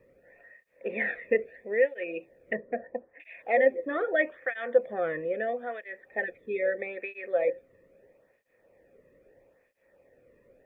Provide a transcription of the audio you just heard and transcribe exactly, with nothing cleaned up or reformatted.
Yeah, it's really, and it's not like frowned upon. You know how it is kind of here, maybe like,